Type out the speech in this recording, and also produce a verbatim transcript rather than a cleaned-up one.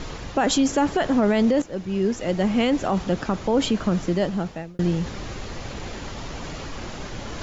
But she suffered horrendous abuse at the hands of the couple she considered her family.